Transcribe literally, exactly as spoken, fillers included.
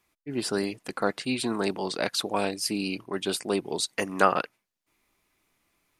Previously, the Cartesian labels "x", "y", "z" were just labels and not.